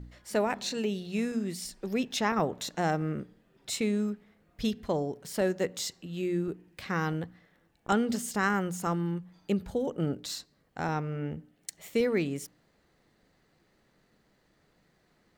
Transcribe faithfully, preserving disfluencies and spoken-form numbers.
So actually use, reach out um, to people so that you can understand some important um, theories.